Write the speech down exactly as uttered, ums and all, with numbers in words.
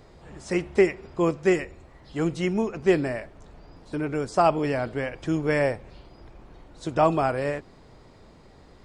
စိတ်သစ်ကိုယ်သစ်ယုံကြည်မှုအသစ်နဲ့ကျွန်တော်တို့စဖို့ရအတွက်အထူးပဲဆုတောင်းပါတယ်